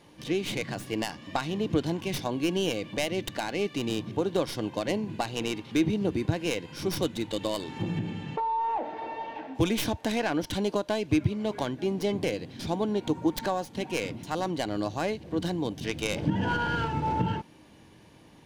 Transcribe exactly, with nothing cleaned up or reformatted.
শ্রী শেখ হাসিনা বাহিনী প্রধানকে সঙ্গে নিয়ে প্যারেড কারে তিনি পরিদর্শন করেন বাহিনীর বিভিন্ন বিভাগের সুসজ্জিত দল। পুলিশ সপ্তাহের আনুষ্ঠানিকতায় বিভিন্ন কন্টিনজেন্টের সমন্বিত কুচকাওয়াজ থেকে সালাম জানানো হয় প্রধানমন্ত্রীকে।